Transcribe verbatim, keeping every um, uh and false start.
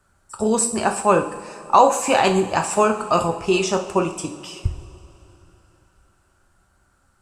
Großen Erfolg, auch für einen Erfolg europäischer Politik.